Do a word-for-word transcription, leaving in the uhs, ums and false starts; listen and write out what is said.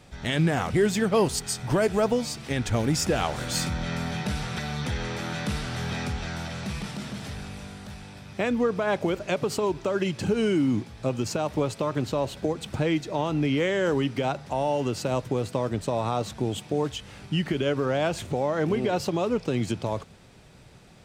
And now, here's your hosts, Greg Revels and Tony Stowers. And we're back with episode thirty-two of the Southwest Arkansas Sports Page on the air. We've got all the Southwest Arkansas high school sports you could ever ask for, and we've got some other things to talk about.